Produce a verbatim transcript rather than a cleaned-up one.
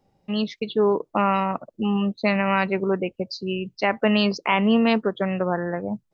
Japanese কিছু আহ cinema যেগুলো দেখেছি, জাপানিজ অ্যানিমে প্রচন্ড ভালো লাগে।